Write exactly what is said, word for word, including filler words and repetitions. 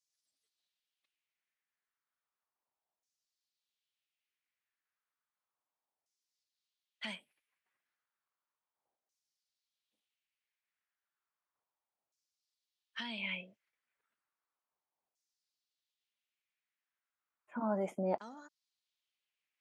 はい。はいはい。そうですね。ああ。